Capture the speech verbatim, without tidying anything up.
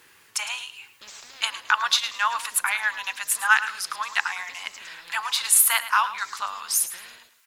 day. And I want you to know if it's iron, and if it's not, who's going to iron it. And I want you to set out your clothes.